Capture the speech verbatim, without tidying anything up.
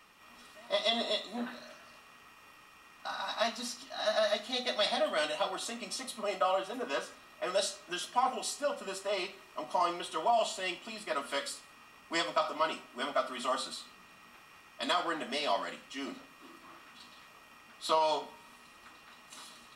And, and, and I, I just, I, I can't get my head around it, how we're sinking six million dollars into this, and this, there's potholes still to this day. I'm calling Mister Walsh saying, please get them fixed. We haven't got the money. We haven't got the resources. And now we're into May already, June. So,